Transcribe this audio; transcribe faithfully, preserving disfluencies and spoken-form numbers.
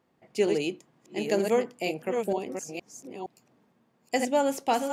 delete, and convert anchor points, as well as pass